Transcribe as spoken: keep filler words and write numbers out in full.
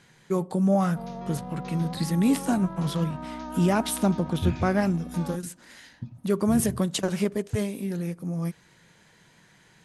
¿Yo cómo hago? Pues porque nutricionista no no soy y apps tampoco estoy pagando. Entonces yo comencé con ChatGPT y yo le dije como,